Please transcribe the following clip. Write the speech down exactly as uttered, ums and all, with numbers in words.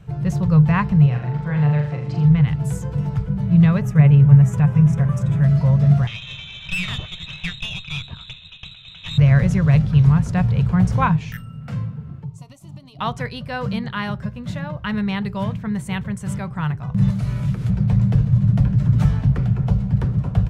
This will go back in the oven for another fifteen minutes. You know it's ready when the stuffing starts to turn golden brown. There is your red quinoa stuffed acorn squash. So this has been the Alter Eco In-Aisle Cooking Show. I'm Amanda Gold from the San Francisco Chronicle.